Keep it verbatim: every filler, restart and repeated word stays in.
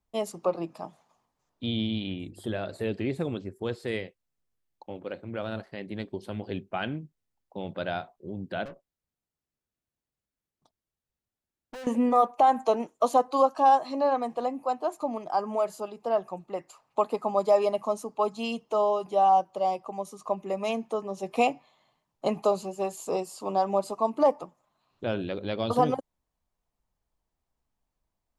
Es súper rica. Y se la, se la utiliza como si fuese, como por ejemplo acá en Argentina que usamos el pan como para untar. Pues no tanto, n- o sea, tú acá generalmente la encuentras como un almuerzo literal completo, porque como ya viene con su pollito, ya trae como sus complementos, no sé qué, entonces es, es un almuerzo completo. Claro, la, la O sea, no, consumo,